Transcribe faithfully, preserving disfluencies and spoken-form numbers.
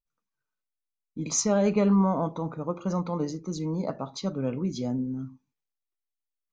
Il sert également en tant que représentant des États-Unis à partir de la Louisiane.